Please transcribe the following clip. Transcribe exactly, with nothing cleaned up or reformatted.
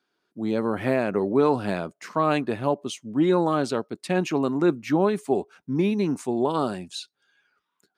we ever had or will have, trying to help us realize our potential and live joyful, meaningful lives.